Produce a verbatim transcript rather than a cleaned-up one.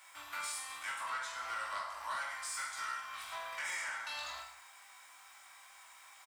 There's information in there about the writing center and